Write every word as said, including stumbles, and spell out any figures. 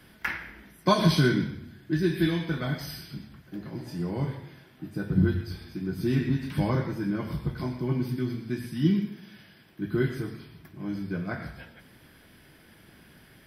Dankeschön. Wir sind viel unterwegs, ein ganzes Jahr. Jetzt eben heute sind wir sehr weit gefahren, wir sind Nachbarkanton, wir sind aus dem Tessin. Wir gehören zu unserem Dialekt.